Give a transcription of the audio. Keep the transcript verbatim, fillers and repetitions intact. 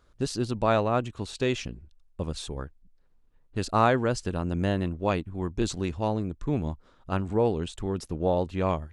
This is a biological station, of a sort. His eye rested on the men in white who were busily hauling the puma on rollers towards the walled yard.